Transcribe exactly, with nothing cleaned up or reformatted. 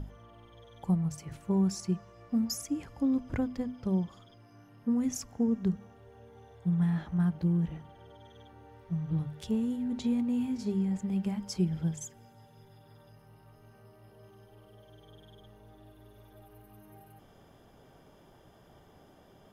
como se fosse um círculo protetor, um escudo, uma armadura, um bloqueio de energias negativas.